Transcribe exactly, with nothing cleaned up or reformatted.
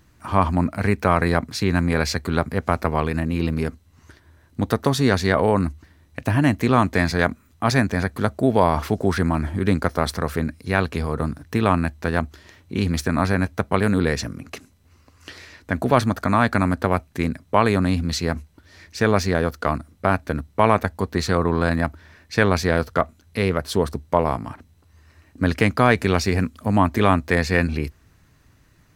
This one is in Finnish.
hahmon ritaari ja siinä mielessä kyllä epätavallinen ilmiö. Mutta tosiasia on, että hänen tilanteensa ja asenteensa kyllä kuvaa Fukushiman ydinkatastrofin jälkihoidon tilannetta ja ihmisten asennetta paljon yleisemminkin. Tämän kuvausmatkan aikana me tavattiin paljon ihmisiä, sellaisia, jotka on päättänyt palata kotiseudulleen ja sellaisia, jotka eivät suostu palaamaan. Melkein kaikilla siihen omaan tilanteeseen liittyy